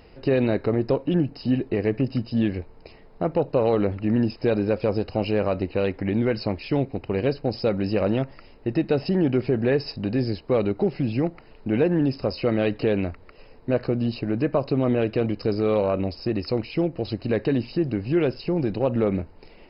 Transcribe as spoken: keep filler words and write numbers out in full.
Ken comme étant inutile et répétitive. Un porte-parole du ministère des Affaires étrangères a déclaré que les nouvelles sanctions contre les responsables iraniens étaient un signe de faiblesse, de désespoir et de confusion de l'administration américaine. Mercredi, le département américain du Trésor a annoncé les sanctions pour ce qu'il a qualifié de violation des droits de l'homme.